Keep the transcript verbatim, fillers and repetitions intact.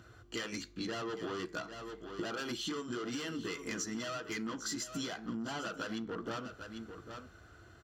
que al inspirado poeta. La religión de Oriente enseñaba que no existía nada tan importante